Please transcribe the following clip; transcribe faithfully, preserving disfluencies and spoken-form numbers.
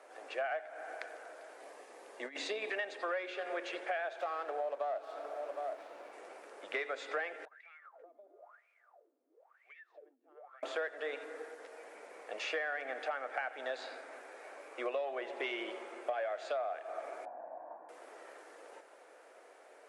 And Jack, he received an inspiration which he passed on to all of us. He gave us strength, uncertainty, and sharing in time of happiness. He will always be by our side.